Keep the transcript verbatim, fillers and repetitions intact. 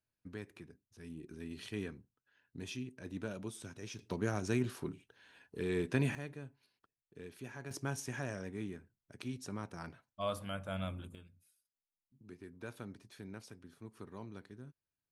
بات كده زي زي خيم. ماشي، ادي بقى بص هتعيش الطبيعه زي الفل. آه تاني حاجه، آه في حاجه اسمها السياحه العلاجيه، اكيد سمعت عنها. اه، سمعت انا قبل كده. بتتدفن، بتدفن نفسك، بيدفنوك في الرمله كده.